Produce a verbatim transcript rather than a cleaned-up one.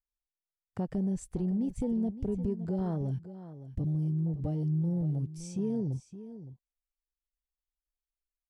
как она стремительно пробегала по моему больному телу,